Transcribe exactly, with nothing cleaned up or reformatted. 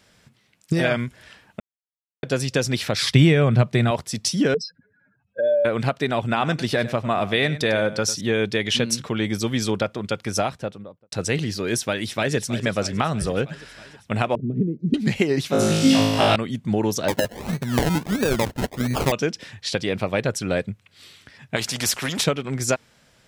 Ja. Ähm, dass ich das nicht verstehe und habe den auch zitiert äh, und habe den auch namentlich einfach mal erwähnt, der, dass ihr der geschätzte mhm. Kollege sowieso das und das gesagt hat und ob das tatsächlich so ist, weil ich weiß jetzt nicht mehr, was ich machen soll und habe auch meine E-Mail, ich war im Paranoid-Modus, Alter, meine E-Mail noch gescreenshottet, statt die einfach weiterzuleiten. Habe ich die gescreenshottet und gesagt,